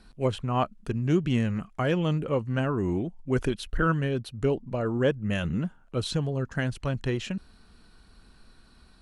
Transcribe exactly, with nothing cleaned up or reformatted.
Was not the Nubian island of Meru, with its pyramids built by red men, a similar transplantation?